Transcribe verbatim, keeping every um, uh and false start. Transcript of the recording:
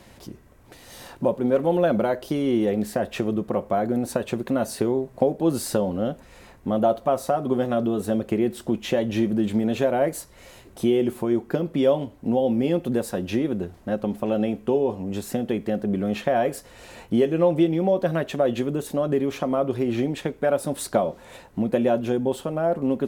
aqui. Bom, primeiro vamos lembrar que a iniciativa do Propag é uma iniciativa que nasceu com a oposição, né? Mandato passado, o governador Zema queria discutir a dívida de Minas Gerais, que ele foi o campeão no aumento dessa dívida, né? Estamos falando em torno de cento e oitenta bilhões de reais, e ele não via nenhuma alternativa à dívida se não aderir ao chamado regime de recuperação fiscal. Muito aliado de Jair Bolsonaro, nunca